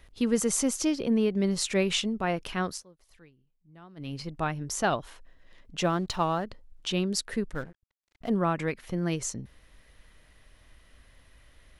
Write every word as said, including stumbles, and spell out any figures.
He was assisted in the administration by a council of three, nominated by himself: John Todd, James Cooper, and Roderick Finlayson.